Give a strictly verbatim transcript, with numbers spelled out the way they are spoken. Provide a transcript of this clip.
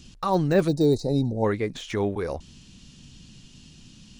I'll never do it anymore against your will.